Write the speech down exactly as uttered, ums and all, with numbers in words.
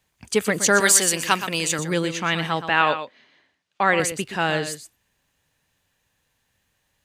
different, different services, services and companies, companies are really trying to help out artists because